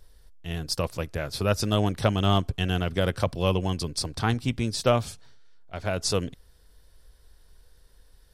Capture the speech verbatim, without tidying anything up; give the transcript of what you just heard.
and stuff like that. So that's another one coming up. And then I've got a couple other ones on some timekeeping stuff. I've had some